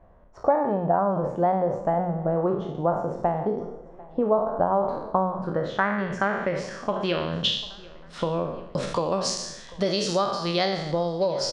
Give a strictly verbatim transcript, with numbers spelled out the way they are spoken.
Scrambling down the slender stem by which it was suspended, he walked out onto the shining surface of the orange. For, of course, that is what the yellow ball was.